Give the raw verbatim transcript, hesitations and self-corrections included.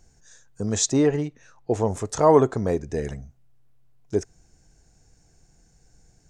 een mysterie of een vertrouwelijke mededeling. Dit